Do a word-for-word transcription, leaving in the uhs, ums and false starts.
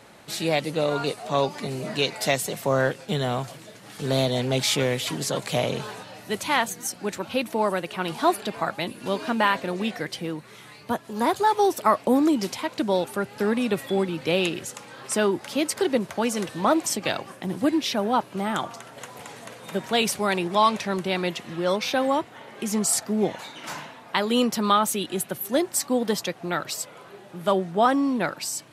She had to go get poked and get tested for, you know, lead and make sure she was okay. The tests, which were paid for by the county health department, will come back in a week or two. But lead levels are only detectable for thirty to forty days. So kids could have been poisoned months ago, and it wouldn't show up now. The place where any long-term damage will show up is in school. Eileen Tomasi is the Flint School District nurse, the one nurse